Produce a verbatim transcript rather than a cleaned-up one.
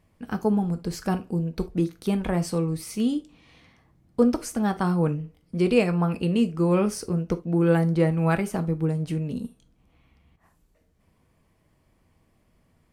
Aku memutuskan untuk bikin resolusi untuk setengah tahun. Jadi emang ini goals untuk bulan Januari sampai bulan Juni.